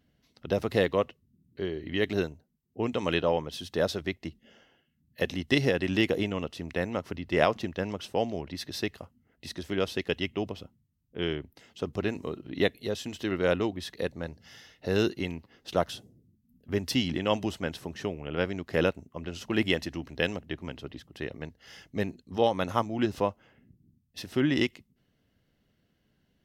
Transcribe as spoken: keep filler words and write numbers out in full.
Og derfor kan jeg godt øh, i virkeligheden undre mig lidt over, at man synes, det er så vigtigt, at lige det her, det ligger ind under Team Danmark, fordi det er jo Team Danmarks formål, de skal sikre. De skal selvfølgelig også sikre, at de ikke doper sig. Øh, så på den måde, jeg, jeg synes, det ville være logisk, at man havde en slags ventil, en ombudsmandsfunktion, eller hvad vi nu kalder den. Om den skulle ligge i Antidoping Danmark, det kunne man så diskutere. Men, men hvor man har mulighed for, selvfølgelig ikke